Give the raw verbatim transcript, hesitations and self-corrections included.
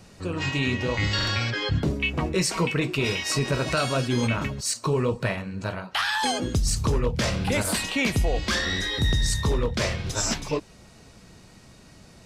Col dito e scoprì che si trattava di una scolopendra. Scolopendra. Che schifo! Scolopendra. Scol